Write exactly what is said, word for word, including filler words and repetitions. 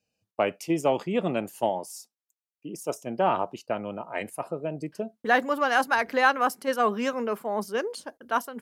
Bei thesaurierenden Fonds, wie ist das denn da? Habe ich da nur eine einfache Rendite? Vielleicht muss man erst mal erklären, was thesaurierende Fonds sind. Das sind